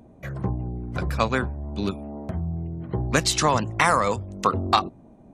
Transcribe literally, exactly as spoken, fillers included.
The color blue. Let's draw an arrow for up.